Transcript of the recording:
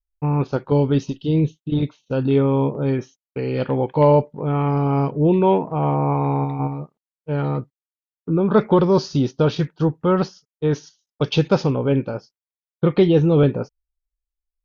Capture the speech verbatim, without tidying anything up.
Mm, sacó Basic Instinct, salió este Robocop ah, uno, ah, ah, no recuerdo si Starship Troopers es ochentas o noventas. Creo que ya es noventas.